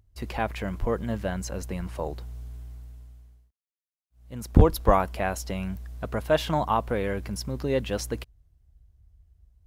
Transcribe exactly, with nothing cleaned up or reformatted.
to capture important events as they unfold. In sports broadcasting, a professional operator can smoothly adjust the